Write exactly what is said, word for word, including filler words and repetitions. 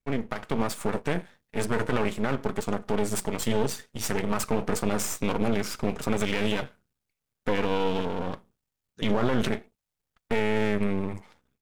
un impacto más fuerte es verte la original, porque son actores desconocidos y se ven más como personas normales, como personas del día a día. Pero igual el... Eh,